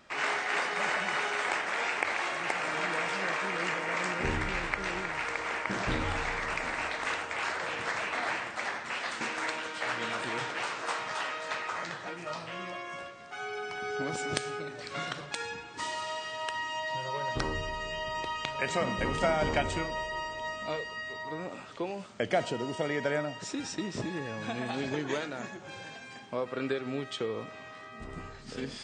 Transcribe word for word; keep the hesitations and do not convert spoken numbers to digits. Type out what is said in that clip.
Edson, ¿te gusta el calcio? Ah, ¿Cómo? ¿El calcio? ¿Te gusta la liga italiana? Sí, sí, sí, muy, muy, muy buena. Voy a aprender mucho. Sí.